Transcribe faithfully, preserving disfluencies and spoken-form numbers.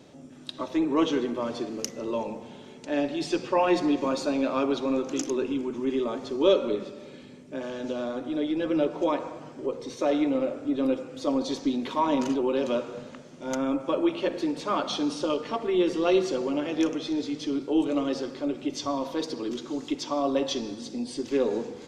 I think Roger had invited him along, and he surprised me by saying that I was one of the people that he would really like to work with. And, uh, you know, you never know quite what to say, you know, you don't know if someone's just being kind or whatever, um, but we kept in touch. And so a couple of years later, when I had the opportunity to organise a kind of guitar festival, it was called Guitar Legends in Seville,